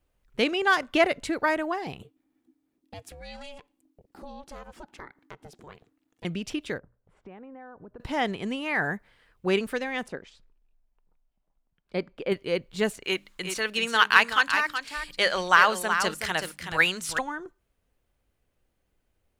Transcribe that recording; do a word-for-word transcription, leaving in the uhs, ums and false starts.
They may not get it to it right away. It's really cool to have a flip chart at this point. And be teacher, standing there with the pen in the air, waiting for their answers. It it it just it instead it, of getting that eye contact, eye contact, it allows, it allows them, them to kind of kind brainstorm.